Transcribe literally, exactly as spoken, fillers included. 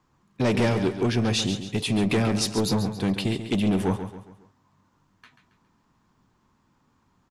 La gare de Ojomachi est une gare disposant d'un quai et d'une voie.